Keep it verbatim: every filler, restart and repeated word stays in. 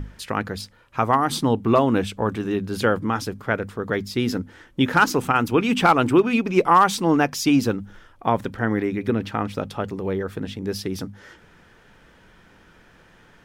strikers. Have Arsenal blown it, or do they deserve massive credit for a great season? Newcastle fans, will you challenge? Will you be the Arsenal next season of the Premier League? You're going to challenge that title the way you're finishing this season.